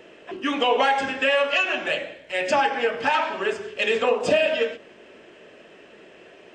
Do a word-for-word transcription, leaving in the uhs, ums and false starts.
You can go right to the damn internet and type in papyrus, and it's going to tell you